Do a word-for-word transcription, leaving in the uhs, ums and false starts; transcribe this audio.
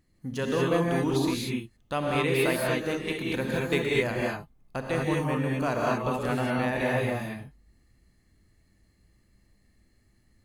ਜਦੋਂ ਮੈਂ ਦੂਰ ਸੀ ਤਾਂ ਮੇਰੇ ਸਾਈਕਲ 'ਤੇ ਇੱਕ ਦਰੱਖਤ ਡਿੱਗ ਪਿਆ ਅਤੇ ਹੁਣ ਮੈਨੂੰ ਘਰ ਵਾਪਸ ਜਾਣਾ ਪੈ ਰਿਹਾ ਹੈ।